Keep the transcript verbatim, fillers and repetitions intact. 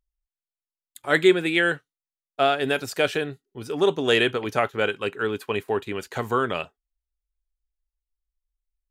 Our game of the year uh, in that discussion was a little belated, but we talked about it like early twenty fourteen, was Caverna.